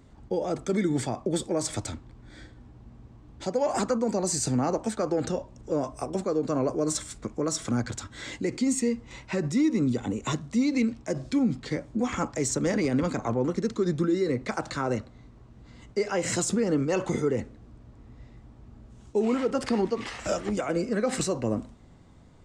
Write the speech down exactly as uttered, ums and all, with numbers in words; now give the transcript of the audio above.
oo aad qabiil ugu faa ugu safataan hadaba hadda doonta la sifnaado qofka doonta qofka doonta wala saf wala safnaa karta laakiin se hadiidin yani hadiidin adduunka waxaan ay sameeyaan nimankan carbood markii dadkoodii duleeyeen ka adkaadeen ee ay khasbeen meel ku xureen oo waliba dadkan dad yani inaga fursad badan